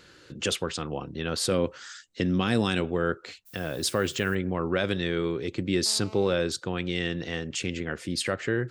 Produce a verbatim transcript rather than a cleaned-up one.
just works on one, you know? So in my line of work, uh, as far as generating more revenue, it could be as simple as going in and changing our fee structure